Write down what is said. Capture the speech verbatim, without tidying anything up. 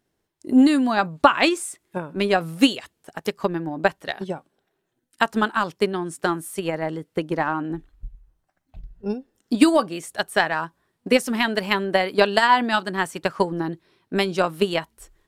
nu mår jag bajs, ja. men jag vet att jag kommer må bättre. Ja. Att man alltid någonstans ser det lite grann mm. yogiskt. Att så här, det som händer händer. Jag lär mig av den här situationen. Men jag vet